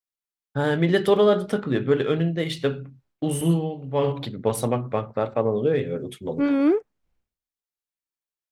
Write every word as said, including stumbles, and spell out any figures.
Ha, millet oralarda takılıyor. Böyle önünde işte uzun bank gibi basamak banklar falan oluyor ya öyle oturmalık. Hı.